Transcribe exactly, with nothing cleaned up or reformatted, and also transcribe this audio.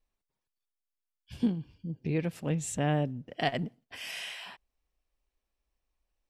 Beautifully said. And